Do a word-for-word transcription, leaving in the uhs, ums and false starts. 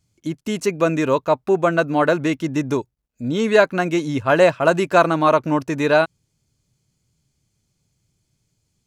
ಇತ್ತೀಚಿಗ್ ಬಂದಿರೋ ಕಪ್ಪು ಬಣ್ಣದ್ ಮಾಡೆಲ್ ಬೇಕಿದ್ದಿದ್ದು. ನೀವ್ಯಾಕ್ ನಂಗೆ ಈ ಹಳೇ ಹಳದಿ ಕಾರ್ನ ಮಾರೋಕ್ ನೋಡ್ತಿದೀರ?